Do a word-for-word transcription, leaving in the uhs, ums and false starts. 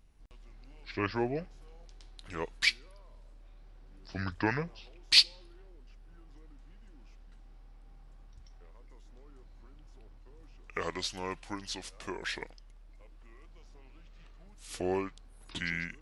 Streichhölzer? Ja. Psst. Von McDonald's? Psst. Er hat das neue Prince of Persia. Voll die